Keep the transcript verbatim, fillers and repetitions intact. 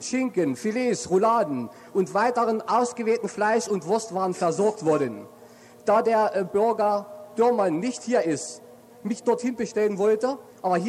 Schinken, Filets, Rouladen und weiteren ausgewählten Fleisch- und Wurstwaren versorgt wurden. Da der äh, Bürger Dürrmann nicht hier ist, mich dorthin bestellen wollte, aber hier